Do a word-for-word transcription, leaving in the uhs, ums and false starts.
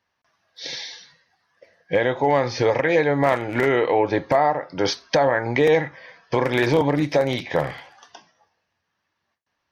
Elle commence réellement le au départ de Stavanger pour les eaux britanniques.